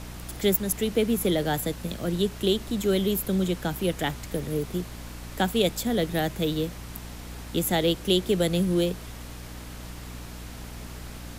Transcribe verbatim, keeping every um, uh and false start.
Christmas tree पे भी इसे लगा सकते हैं। और ये क्ले की ज्वेलरीज तो मुझे काफ़ी अट्रैक्ट कर रही थी, काफ़ी अच्छा लग रहा था। ये ये सारे क्ले के बने हुए